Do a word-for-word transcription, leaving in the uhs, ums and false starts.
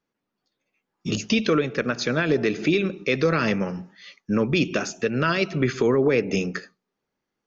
Il titolo internazionale del film è Doraemon: Nobita's The Night Before a Wedding.